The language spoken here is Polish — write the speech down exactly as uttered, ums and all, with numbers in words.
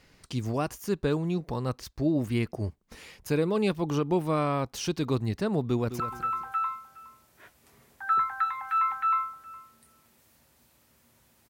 Władcy pełnił ponad pół wieku. Ceremonia pogrzebowa trzy tygodnie temu była... była...